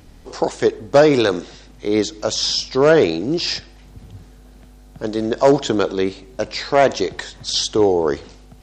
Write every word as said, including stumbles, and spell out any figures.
prophet Balaam is a strange and in ultimately a tragic story.